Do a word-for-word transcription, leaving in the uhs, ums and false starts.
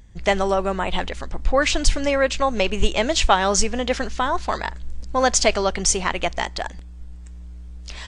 Then the logo might have different proportions from the original. Maybe the image file is even a different file format. Well, let's take a look and see how to get that done.